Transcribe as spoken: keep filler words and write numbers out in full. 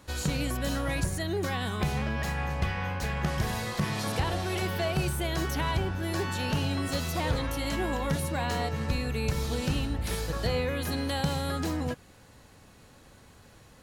She's been racing round. She's got a pretty face and tight blue jeans, a talented horse riding beauty queen. But there's another